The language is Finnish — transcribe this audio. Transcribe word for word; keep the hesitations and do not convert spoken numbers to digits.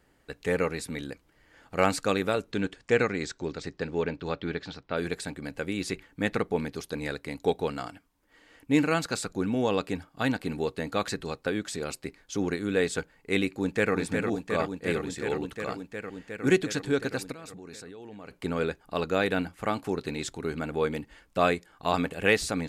terrorismille. Ranska oli välttynyt terrori-iskuilta sitten vuoden tuhatyhdeksänsataayhdeksänkymmentäviisi metropommitusten jälkeen kokonaan. Niin Ranskassa kuin muuallakin, ainakin vuoteen kaksituhattayksi asti, suuri yleisö eli kuin terrorismin uhkaa ei olisi ollutkaan. Yritykset hyökätä Strasbourgissa joulumarkkinoille Al-Qaidan Frankfurtin iskuryhmän voimin tai Ahmed Ressamin